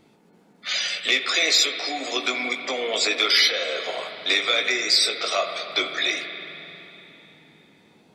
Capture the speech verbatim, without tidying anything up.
Les prés se couvrent de moutons et de chèvres, les vallées se drapent de blé.